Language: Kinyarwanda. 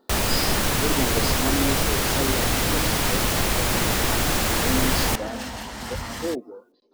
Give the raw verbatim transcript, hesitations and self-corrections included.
Burya ngo sinamwizeye hariya ngo mvuge ko ari umustar ngo ahubwo